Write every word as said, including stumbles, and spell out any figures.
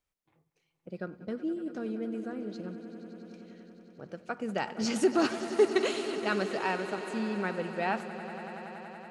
Elle était comme, ben oui, ton human design. J'étais comme, what the fuck is that? Je sais pas. Là, elle m'a sorti My Body Graph.